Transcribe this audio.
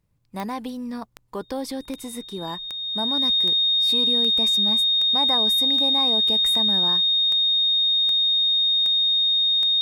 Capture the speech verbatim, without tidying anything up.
なな便のご搭乗手続きはまもなく終了いたします。まだお済みでないお客様は、